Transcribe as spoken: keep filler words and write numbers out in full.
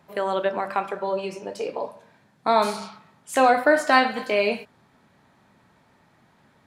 feel a little bit more comfortable using the table. Um, so our first dive of the day